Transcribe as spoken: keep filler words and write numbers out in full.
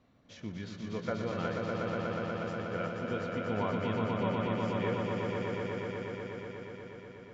Chuviscos ocasionais. As temperaturas ficam a menos de